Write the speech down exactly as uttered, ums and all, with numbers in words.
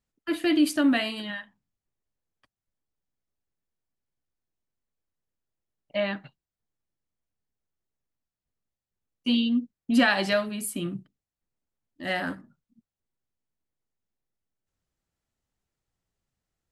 Mas feliz também, é. É, sim. Já, já ouvi sim. É.